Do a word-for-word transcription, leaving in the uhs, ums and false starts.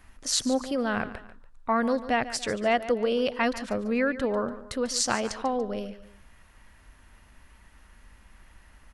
The smoky lamp. Arnold Baxter led the way out of a rear door to a side hallway.